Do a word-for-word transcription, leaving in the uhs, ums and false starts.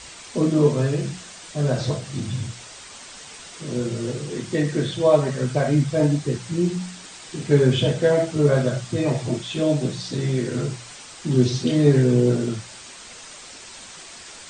honoré à la sortie. Euh, et quel que soit avec un tarif indicatif que chacun peut adapter en fonction de ses, euh, de ses euh,